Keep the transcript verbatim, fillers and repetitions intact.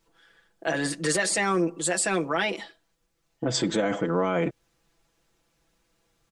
Uh, does, does that sound, does that sound right? That's exactly right.